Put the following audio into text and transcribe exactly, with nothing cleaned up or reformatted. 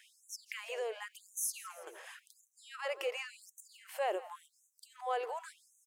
caído en la tentación, y haber querido estar enfermo, como algunos